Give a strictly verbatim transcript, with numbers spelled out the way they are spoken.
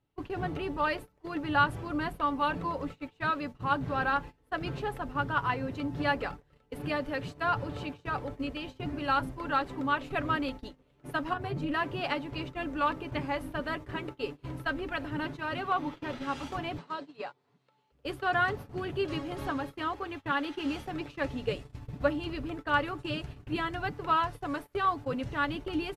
मुख्यमंत्री boys school Bilaspur में सोमवार को उच्च शिक्षा विभाग द्वारा समीक्षा सभा का आयोजन किया गया। इसकी अध्यक्षता उच्च शिक्षा उप निदेशक बिलासपुर राजकुमार शर्मा ने की। सभा में जिला के एजुकेशनल ब्लॉक के तहत सदर खंड के सभी प्रधानाचार्य व मुख्याध्यापकों ने भाग लिया। इस दौरान स्कूल की विभिन्न समस्याओं को निपटाने के लिए समीक्षा की गई। वहीं विभिन्न कार्यों के क्रियान्वित व समस्याओं को निपटाने के लिए